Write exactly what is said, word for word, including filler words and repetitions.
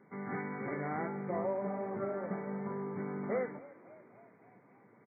When I saw the first